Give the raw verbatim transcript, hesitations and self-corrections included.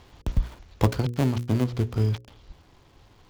показывай машину в дпс